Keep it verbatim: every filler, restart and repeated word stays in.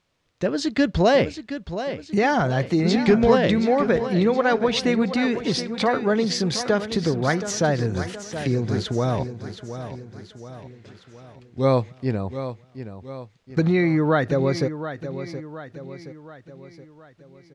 That was a good play. That was a good play. A yeah, good I think yeah, good more, do more of it. Play. You know what I wish they would do is start running some stuff to the right side of the field as well. Well, you know, well, you know, well. But you're right. That was it. You're right. That was it. You're right. That was it. You're right. That was it.